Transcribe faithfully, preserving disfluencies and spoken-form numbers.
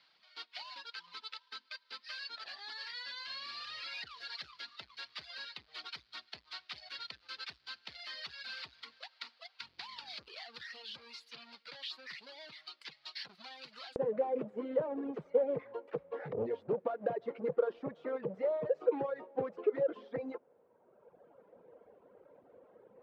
Я выхожу из тени прошлых лет, в моих глазах горит зеленый свет. Не жду подачек, не прошу чудес, мой путь к вершине